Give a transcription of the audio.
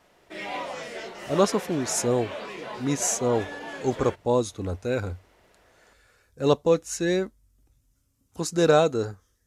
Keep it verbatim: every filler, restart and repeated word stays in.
A nossa função, missão ou propósito na Terra, ela pode ser considerada